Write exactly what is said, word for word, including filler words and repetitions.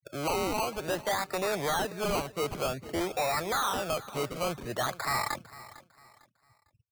More this afternoon right here on Station One C and live at Station One C dot com.